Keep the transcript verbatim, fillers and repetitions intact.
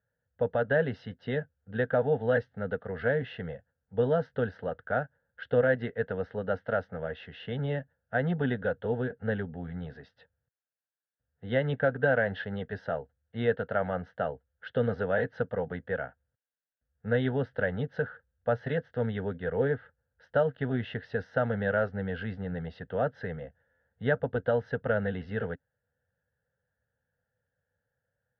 Попадались и те, для кого власть над окружающими была столь сладка, что ради этого сладострастного ощущения они были готовы на любую низость. Я никогда раньше не писал, и этот роман стал, что называется, пробой пера. На его страницах, посредством его героев, сталкивающихся с самыми разными жизненными ситуациями, я попытался проанализировать